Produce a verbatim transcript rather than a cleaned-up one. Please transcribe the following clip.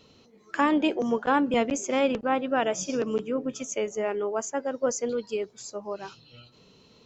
kandi umugambi Abisirayeli bari barashyiriwe mu gihugu cy'isezerano wasaga rwose n'ugiye gusohora